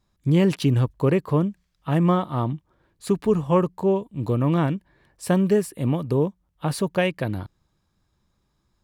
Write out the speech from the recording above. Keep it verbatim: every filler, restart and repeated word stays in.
ᱧᱮᱞ ᱪᱤᱱᱦᱟᱹᱯ ᱠᱚᱨᱮ ᱠᱷᱚᱱ ᱟᱭᱢᱟ ᱟᱢ ᱥᱩᱯᱩᱨ ᱦᱚᱲ ᱠᱚ ᱜᱚᱱᱚᱝᱟᱱ ᱥᱟᱸᱫᱮᱥ ᱮᱢᱚᱜ ᱫᱚ ᱟᱥᱳᱠᱟᱭ ᱠᱟᱱᱟ ᱾